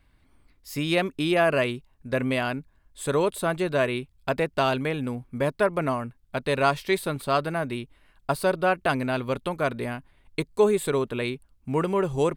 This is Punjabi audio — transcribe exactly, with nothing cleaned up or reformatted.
ਸੀਐੱਮਈਆਰਆਈ ਦਰਮਿਆਨ ਸਰੋਤ ਸਾਂਝੇਦਾਰੀ ਅਤੇ ਤਾਲਮੇਲ ਨੂੰ ਬਿਹਤਰ ਬਣਾਉਣ ਅਤੇ ਰਾਸ਼ਟਰੀ ਸੰਸਾਧਨਾਂ ਦੀ ਅਸਰਦਾਰ ਢੰਗ ਨਾਲ ਵਰਤੋਂ ਕਰਦਿਆਂ ਇੱਕੋ ਹੀ ਸਰੋਤ ਲਈ ਮੁੜ ਮੁੜ ਹੋਰ